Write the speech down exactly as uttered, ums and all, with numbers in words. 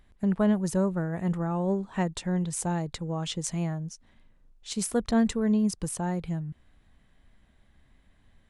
and when it was over and Raoul had turned aside to wash his hands, she slipped onto her knees beside him.